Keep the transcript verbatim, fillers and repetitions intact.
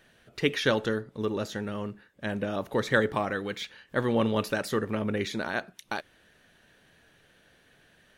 Take Shelter, a little lesser known, and, uh, of course, Harry Potter, which everyone wants that sort of nomination. I, I,